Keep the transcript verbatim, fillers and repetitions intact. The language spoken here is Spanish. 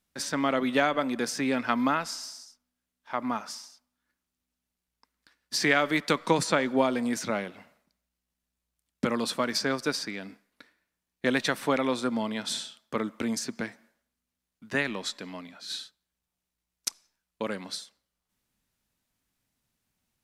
se maravillaban y decían, jamás, jamás se ha visto cosa igual en Israel. Pero los fariseos decían, Él echa fuera a los demonios por el príncipe de los demonios. Oremos.